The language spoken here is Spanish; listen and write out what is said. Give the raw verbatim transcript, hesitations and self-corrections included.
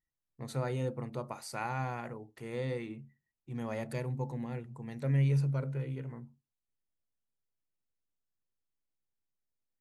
no se vaya de pronto a pasar o qué, y, y me vaya a caer un poco mal. Coméntame ahí esa parte de ahí, hermano.